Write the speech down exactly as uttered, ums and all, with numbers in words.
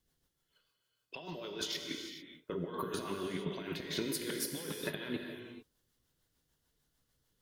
Palm oil is cheap, but workers on illegal plantations get exploited and